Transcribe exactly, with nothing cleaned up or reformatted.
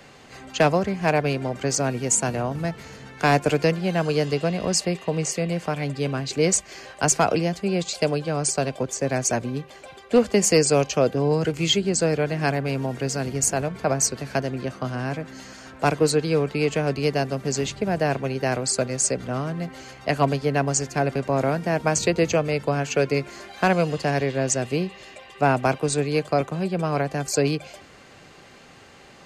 جوار حرمه مبرز علیه السلام قدردانی نمایندگان عضو کمیسیون فرهنگی مجلس از فعالیت‌های اجتماعی آستان قدس رضوی دخت سه هزار چادر ویژه زائران حرمه مبرز علیه السلام توسط خدمه خواهر، برگزاری اردوی جهادی دندانپزشکی و درمانی در استان سمنان، اقامه نماز طلب باران در مسجد جامع گوهرشاد حرم مطهر رضوی و برگزاری کارگاه‌های مهارت افزایی